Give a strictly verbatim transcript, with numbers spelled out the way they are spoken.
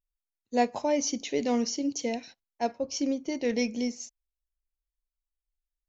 La croix est située dans le cimetière, à proximité de l'église.